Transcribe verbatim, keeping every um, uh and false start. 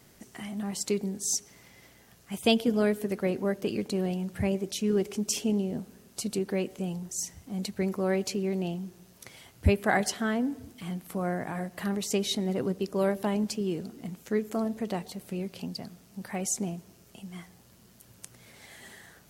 and our students. I thank you, Lord, for the great work that you're doing and pray that you would continue to do great things and to bring glory to your name. Pray for our time and for our conversation that it would be glorifying to you and fruitful and productive for your kingdom. In Christ's name, amen.